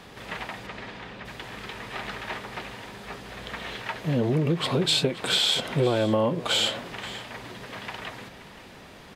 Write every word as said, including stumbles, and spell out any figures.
And what looks like six layer marks.